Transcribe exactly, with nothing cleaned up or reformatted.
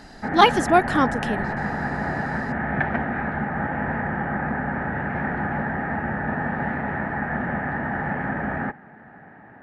Life is more complicated.